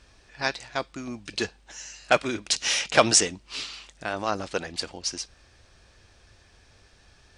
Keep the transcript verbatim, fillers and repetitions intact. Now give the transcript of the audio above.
Had Haboobed, Haboobed comes in. Um, I love the names of horses.